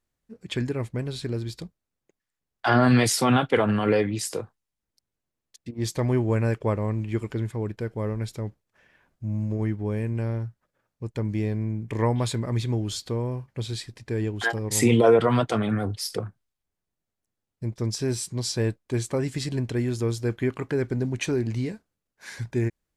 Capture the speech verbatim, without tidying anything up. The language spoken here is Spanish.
Children of Men, no sé si la has visto. Ah, me suena, pero no la he visto. Sí, está muy buena de Cuarón. Yo creo que es mi favorita de Cuarón. Está muy buena. O también Roma, se me- a mí sí me gustó. No sé si a ti te haya gustado Sí, Roma. la de Roma también me gustó. Entonces, no sé, te está difícil entre ellos dos. de- Yo creo que depende mucho del día.